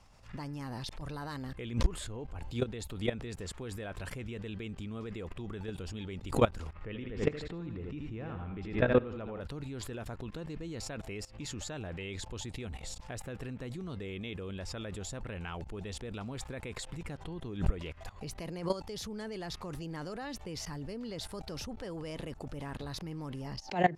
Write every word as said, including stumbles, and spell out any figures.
dañadas por la Dana. El impulso partió de estudiantes después de la tragedia del veintinueve de octubre del dos mil veinticuatro. Felipe sexto y Leticia han visitado los laboratorios de la Facultad de Bellas Artes y su sala de exposiciones. Hasta el treinta y uno de enero en la sala Josep Renau puedes ver la muestra que explica todo el proyecto. Esther Nebot es una de las coordinadoras de Salvem les Fotos U P V Recuperar las Memorias. Para el